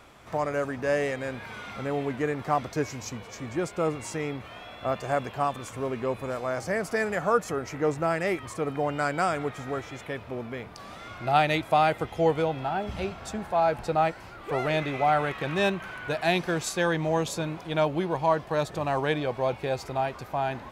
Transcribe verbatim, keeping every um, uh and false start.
on it every day, and then and then when we get in competition, she she just doesn't seem uh, to have the confidence to really go for that last handstand, and it hurts her, and she goes nine eight instead of going nine nine, which is where she's capable of being. nine eight five for Corville, nine eight two five tonight for Randy Wyrick. And then the anchor, Sari Morrison. You know, we were hard pressed on our radio broadcast tonight to find